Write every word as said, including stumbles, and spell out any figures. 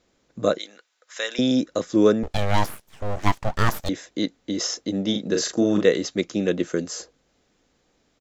but in fairly affluent areas you have to ask if it is indeed the school that is making the difference